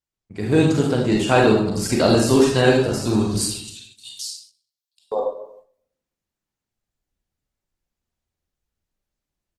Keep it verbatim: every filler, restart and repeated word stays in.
Gehirn trifft dann die Entscheidung und es geht alles so schnell, dass du das